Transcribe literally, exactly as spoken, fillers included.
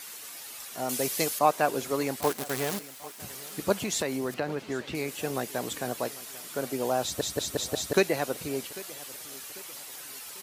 Um, they think, thought that was really important for him. What did you say? You were done with your T H M? Like that was kind of like going to be the last. This, this, this, this. Good to have a P H D.